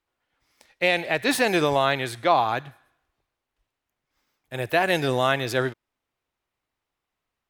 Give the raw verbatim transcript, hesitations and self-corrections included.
And at this end of the line is God, and at that end of the line is everybody.